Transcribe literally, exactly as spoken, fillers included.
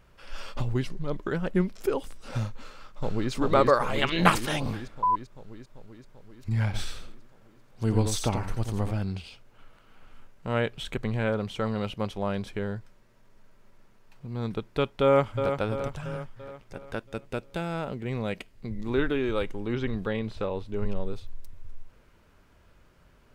Always remember I am filth. Always remember I am nothing. Yes. We will start with revenge. Alright, skipping ahead. I'm sorry I'm gonna miss a bunch of lines here. I'm getting like, literally like losing brain cells doing all this.